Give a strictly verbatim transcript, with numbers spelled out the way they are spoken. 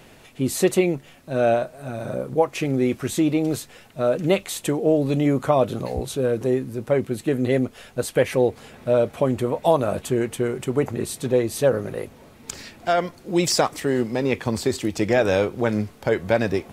He's sitting uh, uh, watching the proceedings uh, next to all the new cardinals. Uh, the, the Pope has given him a special uh, point of honour to, to, to witness today's ceremony. Um, we've sat through many a consistory together when Pope Benedict